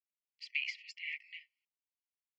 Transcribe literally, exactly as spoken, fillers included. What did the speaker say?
Spis forstærkende.